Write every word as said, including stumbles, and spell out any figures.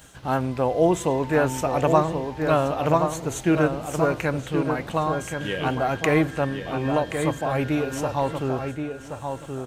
And uh, also there's and advanced, also there's uh, advanced uh, students uh, came to students, my class uh, and I gave them yeah. a lot of ideas how to, ideas how to